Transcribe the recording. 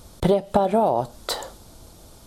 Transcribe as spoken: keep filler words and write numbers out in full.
preparat,